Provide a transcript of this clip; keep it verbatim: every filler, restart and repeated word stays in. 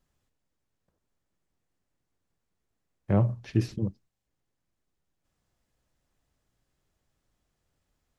Ja, schießt los.